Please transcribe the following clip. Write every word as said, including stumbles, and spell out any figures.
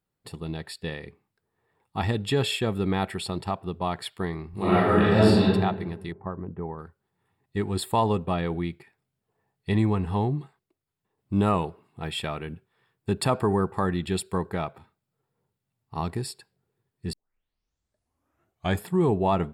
till the next day. I had just shoved the mattress on top of the box spring when I heard a hesitant tapping at the apartment door. It was followed by a weak, "Anyone home?" "No," I shouted. "The Tupperware party just broke up." "August? Is..." I threw a wad of